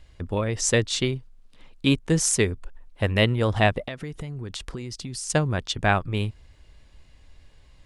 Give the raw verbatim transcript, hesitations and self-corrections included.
"My boy," said she, "eat this soup, and then you'll have everything which pleased you so much about me."